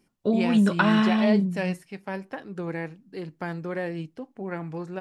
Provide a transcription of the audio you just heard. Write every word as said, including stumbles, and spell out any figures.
Y Uy, no, así ya, ay, ay, ¿sabes qué falta? Dorar el pan doradito por ambos